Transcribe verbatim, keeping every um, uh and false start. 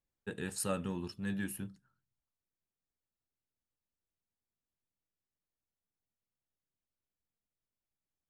E- Efsane olur. Ne diyorsun?